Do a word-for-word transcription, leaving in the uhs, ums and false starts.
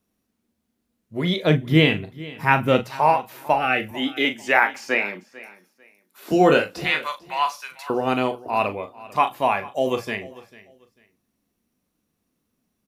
We again have the top five the exact same. Florida, Tampa, Boston, Toronto, Ottawa. Top five, all the same.